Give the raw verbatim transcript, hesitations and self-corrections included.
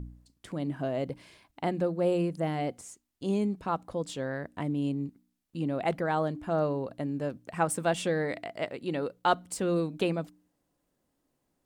twinhood and the way that in pop culture, I mean, you know, Edgar Allan Poe and the House of Usher, uh, you know, up to Game of